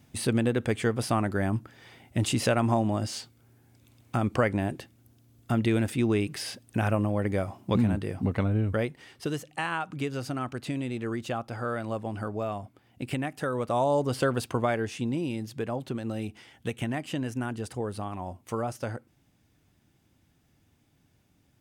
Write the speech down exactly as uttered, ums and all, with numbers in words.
submitted a picture of a sonogram, and she said, I'm homeless, I'm pregnant, I'm due in a few weeks, and I don't know where to go. What mm, can I do? What can I do? Right? So this app gives us an opportunity to reach out to her and love on her well and connect her with all the service providers she needs, but ultimately the connection is not just horizontal. For us to